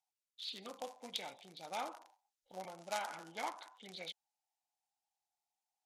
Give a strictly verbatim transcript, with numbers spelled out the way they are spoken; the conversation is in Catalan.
Si no pot pujar fins a dalt, romandrà al lloc fins a